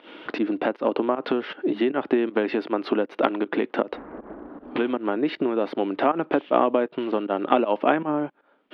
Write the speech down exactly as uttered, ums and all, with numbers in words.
aktiven Pads automatisch, je nachdem, welches man zuletzt angeklickt hat. Will man mal nicht nur das momentane Pad bearbeiten, sondern alle auf einmal,